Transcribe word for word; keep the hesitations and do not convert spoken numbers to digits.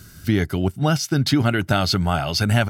vehicle with less than two hundred thousand miles and have